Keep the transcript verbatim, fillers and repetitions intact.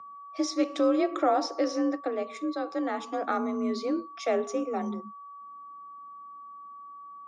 His Victoria Cross is in the collections of the National Army Museum, Chelsea, London.